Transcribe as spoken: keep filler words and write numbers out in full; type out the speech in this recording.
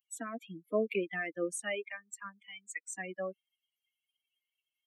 沙田科技大道西間餐廳食西多